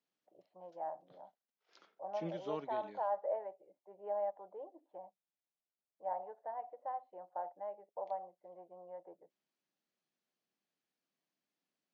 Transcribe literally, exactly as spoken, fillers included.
ismi gelmiyor. Onun Çünkü zor geliyor. Tarzı, evet, istediği hayat o değil ki. Yani yoksa herkes her şeyin farkında. Herkes babaannesini de dinliyor dedi.